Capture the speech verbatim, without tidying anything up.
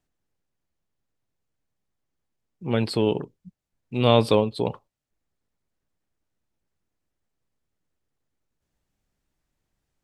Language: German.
Meinst du NASA und so?